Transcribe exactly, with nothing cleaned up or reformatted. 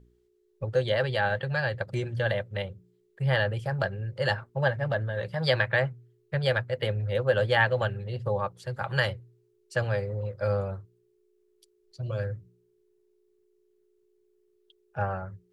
Mục tiêu dễ bây giờ trước mắt là tập gym cho đẹp nè. Thứ hai là đi khám bệnh, ý là không phải là khám bệnh mà là khám da mặt đấy. Khám da mặt để tìm hiểu về loại da của mình để phù hợp sản phẩm này. Xong rồi ờ xong rồi ờ